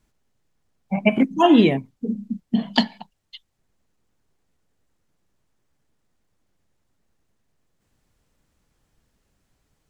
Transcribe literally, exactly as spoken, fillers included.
Sempre saía.